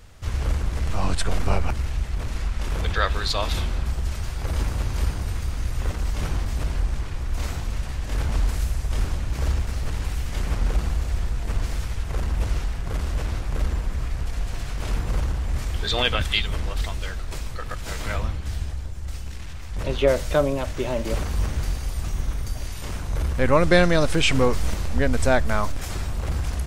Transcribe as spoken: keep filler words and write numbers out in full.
Oh, it's going bye-bye. The driver is off. There's only about eight of them left on there. As you're coming up behind you. Hey, don't abandon me on the fishing boat. I'm getting attacked now.